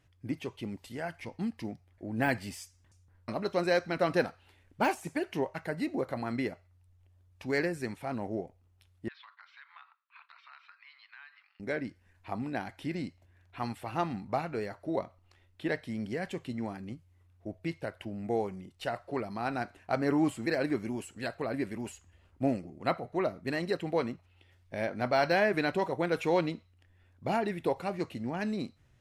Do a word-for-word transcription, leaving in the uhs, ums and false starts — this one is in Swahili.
ndicho kimtiacho mtu unajisi. Kabla tuanze aya kumi na tano tena, basi Petro akajibu akamwambia, tueleze mfano huo. Yesu akasema, hata sasa ninyi nanyi mngali hamna akili? Hamfahamu bado ya kuwa kila kiingiacho kinywani hupita tumboni? Chakula, maana ameruhusu vile alivyoviruhusu, vyakula alivyoviruhusu Mungu, unapokula vinaingia tumboni eh, na baadaye vinatoka kwenda chooni. Bali vitokavyo kinywani